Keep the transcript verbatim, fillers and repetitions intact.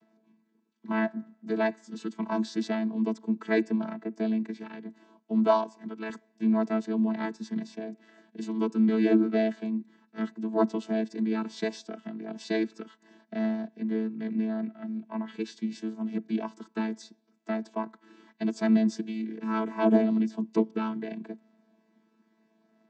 Maar er lijkt een soort van angst te zijn om dat concreet te maken ter linkerzijde. Omdat, en dat legt die Nordhaus heel mooi uit in zijn essay, is omdat de milieubeweging eigenlijk de wortels heeft in de jaren zestig en de jaren zeventig. Uh, in de meer een, een anarchistische, van hippie-achtig tijds, tijdvak. En dat zijn mensen die houden, houden helemaal niet van top-down denken.